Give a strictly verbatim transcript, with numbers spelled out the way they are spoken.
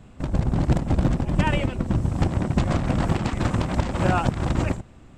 I can't even. Yeah.